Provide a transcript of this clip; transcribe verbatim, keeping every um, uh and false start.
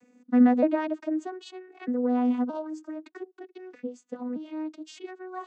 My mother died of consumption, and the way I have always lived could but increase the only heritage she ever left.